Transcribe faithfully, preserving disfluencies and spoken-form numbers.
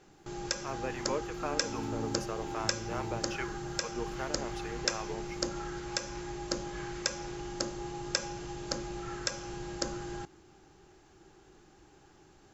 اولین بار که فرق دختر و پسر رو فهمیدم بچه بود. با دختر همسایه دعوام شد.